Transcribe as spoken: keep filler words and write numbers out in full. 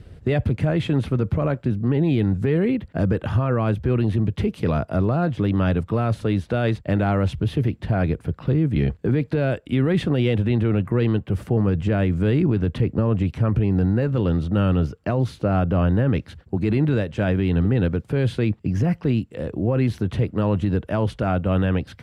The applications for the product is many and varied, uh, but high-rise buildings in particular are largely made of glass these days and are a specific target for Clearview. Victor, you recently entered into an agreement to form a J V with a technology company in the Netherlands known as Elstar Dynamics. We'll get into that J V in a minute, but firstly, exactly uh, what is the technology that Elstar Dynamics